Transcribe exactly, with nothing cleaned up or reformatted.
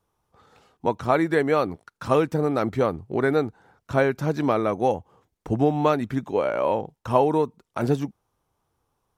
뭐 가을이 되면 가을 타는 남편, 올해는 가을 타지 말라고 봄옷만 입힐 거예요. 가을옷 안 사줄